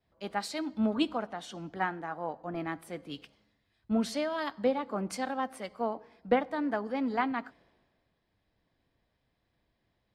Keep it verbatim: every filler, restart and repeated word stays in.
Eta zen mugikortasun plan dago honen atzetik. Museoa bera kontserbatzeko bertan dauden lanak